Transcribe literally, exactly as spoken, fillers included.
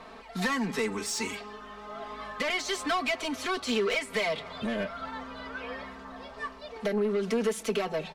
Then they will see. There is just no getting through to you, is there? Yeah. Then we will do this together.